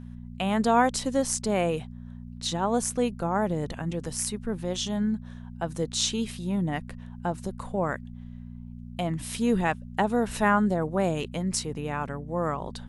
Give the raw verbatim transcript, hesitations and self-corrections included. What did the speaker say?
and are to this day jealously guarded under the supervision of the chief eunuch of the court, and few have ever found their way into the outer world.